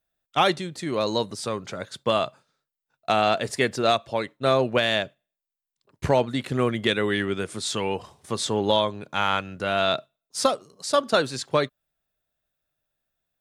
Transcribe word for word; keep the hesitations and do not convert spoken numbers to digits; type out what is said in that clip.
I do too. I love the soundtracks, but uh, it's getting to that point now where probably can only get away with it for so for so long, and uh, so sometimes it's quite